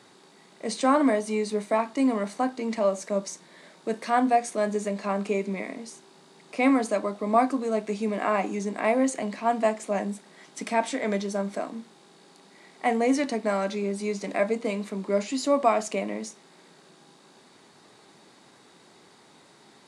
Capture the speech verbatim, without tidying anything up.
Astronomers use refracting and reflecting telescopes with convex lenses and concave mirrors. Cameras that work remarkably like the human eye use an iris and convex lens to capture images on film. And laser technology is used in everything from grocery store bar scanners